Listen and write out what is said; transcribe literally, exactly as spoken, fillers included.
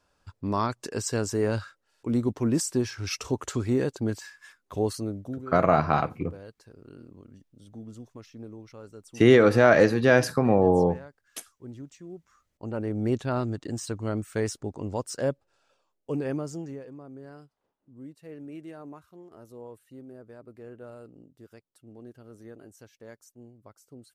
Markt ist ja sehr oligopolistisch strukturiert mit großen Google, Toca rajarlo. Alphabet, äh, Google-Suchmaschine logischerweise dazu, Sí, o sea, eso ya es como, Netzwerk und YouTube und dann eben Meta mit Instagram, Facebook und WhatsApp und Amazon, die ja immer mehr Retail-Media machen, also viel mehr Werbegelder direkt monetarisieren, eines der stärksten Wachstums